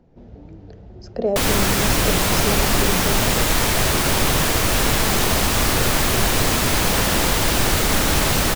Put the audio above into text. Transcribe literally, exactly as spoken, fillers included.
Скрябин,